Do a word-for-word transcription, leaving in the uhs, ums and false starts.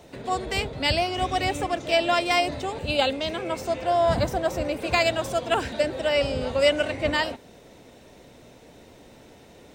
Responde, me alegro por eso, porque él lo haya hecho y al menos nosotros, eso no significa que nosotros dentro del gobierno regional